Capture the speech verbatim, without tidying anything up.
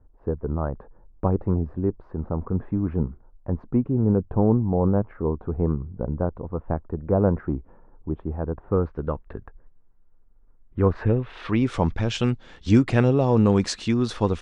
said the knight, biting his lips in some confusion, and speaking in a tone more natural to him than that of affected gallantry which he had at first adopted. Yourself free from passion, you can allow no excuse for the